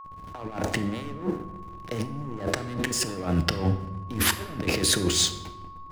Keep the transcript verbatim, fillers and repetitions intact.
Bartimeo, él inmediatamente se levantó y fue donde Jesús.